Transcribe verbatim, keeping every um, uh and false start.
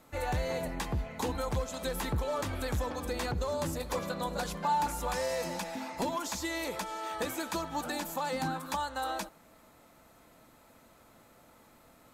Como eu gosto desse corpo, tem fogo, tem a dor, se encosta não dá espaço, aê. Oxi, esse corpo tem faia, mana.